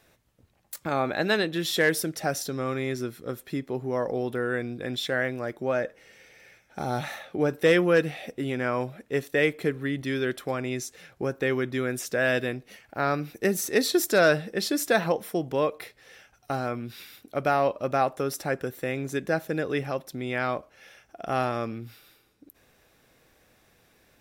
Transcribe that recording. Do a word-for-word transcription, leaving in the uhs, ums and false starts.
Um, and then it just shares some testimonies of, of people who are older and, and sharing like what, uh, what they would, you know, if they could redo their twenties, what they would do instead. And, um, it's, it's just a, it's just a helpful book, um, about, about those type of things. It definitely helped me out. Um,